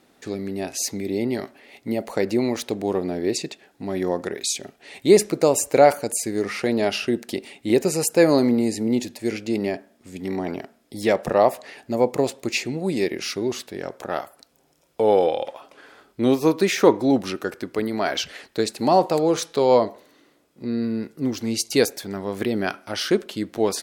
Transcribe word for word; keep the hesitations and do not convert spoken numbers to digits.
меня смирению, необходимому, чтобы уравновесить мою агрессию. Я испытал страх от совершения ошибки, и это заставило меня изменить утверждение «внимание». Я прав на вопрос, почему я решил, что я прав. О, ну тут еще глубже, как ты понимаешь. То есть мало того, что м- нужно, естественно, во время ошибки и после